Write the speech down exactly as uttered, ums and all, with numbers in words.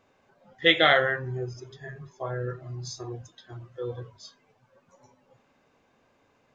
Pig iron used to tend fire on some of the town buildings.